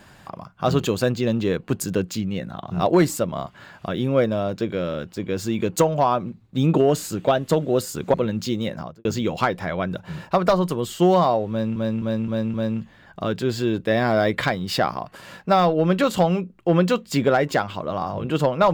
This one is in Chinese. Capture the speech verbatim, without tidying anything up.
他说九三情人节不值得纪念啊，啊为什么啊？因为呢，这个这个是一个中华民国史观，中国史观不能纪念啊，这个是有害台湾的。他们到时候怎么说啊？我们们们们们呃，就是等一下来看一下哈。那我们就从我们就几个来讲好了啦，我们就从那。